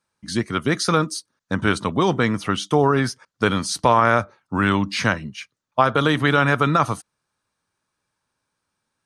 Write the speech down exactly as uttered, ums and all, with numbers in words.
executive excellence, and personal well-being through stories that inspire real change. I believe we don't have enough of